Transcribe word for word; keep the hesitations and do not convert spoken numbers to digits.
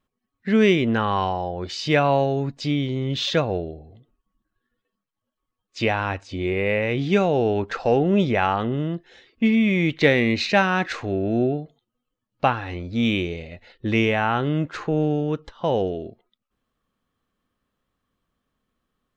瑞脑销金兽，佳节又重阳，玉枕纱厨，半夜凉初透。